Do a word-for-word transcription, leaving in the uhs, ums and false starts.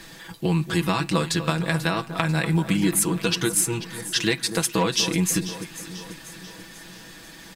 Um Privatleute beim Erwerb einer Immobilie zu unterstützen, schlägt das Deutsche Institut